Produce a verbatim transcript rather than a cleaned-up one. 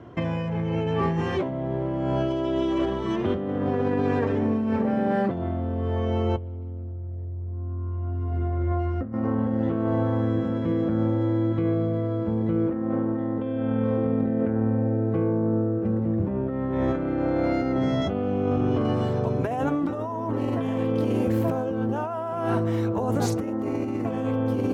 Og meðan blómin ekki fölna og það styttir ekki